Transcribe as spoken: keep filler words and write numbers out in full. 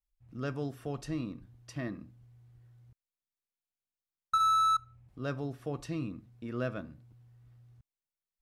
Level fourteen, ten. Level fourteen, eleven.